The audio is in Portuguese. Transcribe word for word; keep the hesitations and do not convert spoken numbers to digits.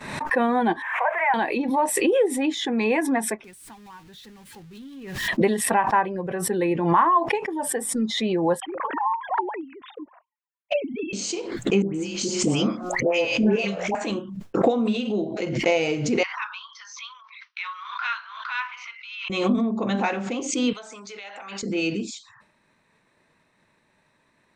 Bacana. Adriana, e, você, e existe mesmo essa questão lá da xenofobia, deles tratarem o brasileiro mal? O que, que você sentiu? Assim? Existe, existe sim. É, assim, comigo, é, diretamente, assim, eu nunca, nunca recebi nenhum comentário ofensivo, assim, diretamente deles.